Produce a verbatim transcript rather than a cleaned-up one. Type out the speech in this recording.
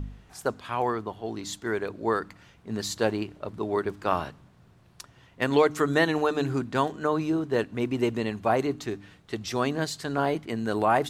It's the power of the Holy Spirit at work in the study of the Word of God. And Lord, for men and women who don't know you, that maybe they've been invited to, to join us tonight in the live